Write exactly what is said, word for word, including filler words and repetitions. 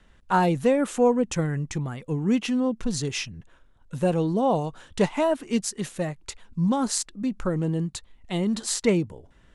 I therefore return to my original position that a law, to have its effect, must be permanent and stable.